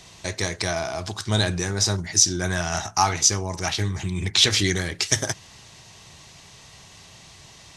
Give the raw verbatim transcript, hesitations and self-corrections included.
ك ك بوكيت ماني قد ايه مثلا، بحيث ان انا اعمل حساب برضه عشان ما نكشفش هناك.